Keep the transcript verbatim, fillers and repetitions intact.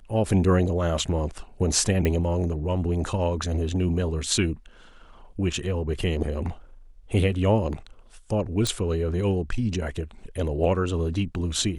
Often during the last month, when standing among the rumbling cogs in his new Miller suit, which ill became him, he had yawned, thought wistfully of the old pea jacket and the waters of the deep blue sea.